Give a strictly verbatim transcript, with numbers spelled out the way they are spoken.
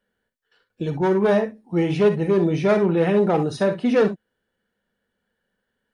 Li gor we wêje divê mijar û lêhengan li ser kîjan